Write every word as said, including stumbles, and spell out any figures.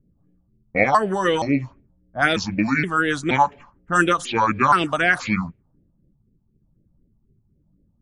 Our world, as a believer, is not turned upside down, but actually